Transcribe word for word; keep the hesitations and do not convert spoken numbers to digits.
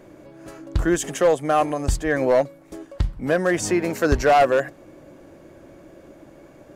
Cruise control is mounted on the steering wheel. Memory seating for the driver.